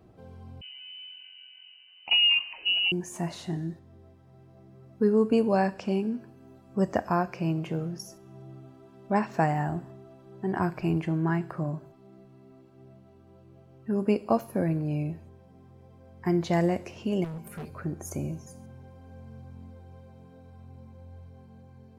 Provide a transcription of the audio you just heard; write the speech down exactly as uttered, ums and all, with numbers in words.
Session. We will be working with the Archangels Raphael and Archangel Michael, who will be offering you angelic healing frequencies.